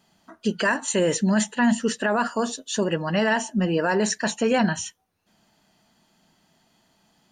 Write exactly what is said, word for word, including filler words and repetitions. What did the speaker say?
La práctica se demuestra en sus trabajos sobre monedas medievales castellanas.